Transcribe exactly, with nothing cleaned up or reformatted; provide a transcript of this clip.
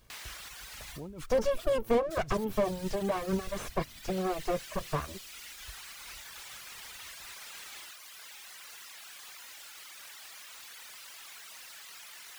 Dydy hi ddim yn fynd i mewn i'r ysbyty wedi'r cyfan.